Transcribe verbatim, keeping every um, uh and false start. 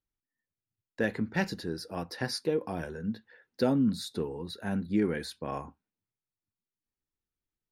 Their competitors are Tesco Ireland, Dunnes Stores and Eurospar.